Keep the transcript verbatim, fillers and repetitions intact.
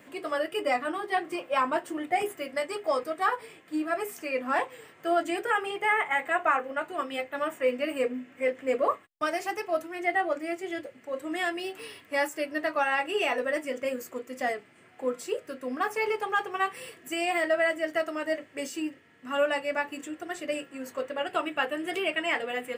কি তোমাদেরকে দেখানো যাক যে আমার চুলটা স্ট্রেটনার দিয়ে কতটা কিভাবে স্ট্রেট হয়। তো যেহেতু আমি এটা একা পারবো না, তো আমি একটা আমার ফ্রেন্ডের হেল্প নেব। তোমাদের সাথে প্রথমে যেটা বলতে চাইছি, যে প্রথমে আমি হেয়ার স্ট্রেটনারটা করার আগেই অ্যালোভেরা জেলটা ইউজ করতে চাই করছি। তো তোমরা চাইলে তোমরা তোমরা যে অ্যালোভেরা জেলটা তোমাদের বেশি ভালো লাগে বা কিছু, তোমরা সেটাই ইউজ করতে পারো। তো আমি পতঞ্জলির এখানে অ্যালোভেরা জেল